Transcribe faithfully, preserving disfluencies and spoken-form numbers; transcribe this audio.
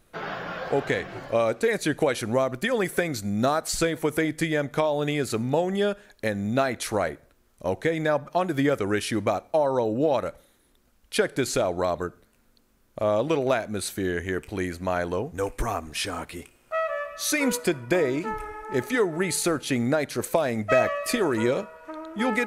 Okay, uh, to answer your question, Robert, the only things not safe with A T M Colony is ammonia and nitrite. Okay, now on to the other issue about R O water. Check this out, Robert. A uh, little atmosphere here, please, Milo. No problem, Sharky. Seems today, if you're researching nitrifying bacteria, you'll get